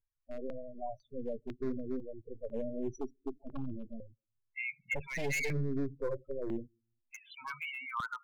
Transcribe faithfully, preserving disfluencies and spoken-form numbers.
और लास्ट में जाके कोई ना कोई मंत्र पढ़वा है इसे खत्म हो जाता है। अच्छा इसमें भी बहुत कराइए